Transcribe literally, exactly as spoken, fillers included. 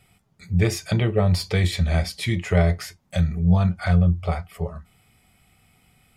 This underground station has two tracks and one island platform.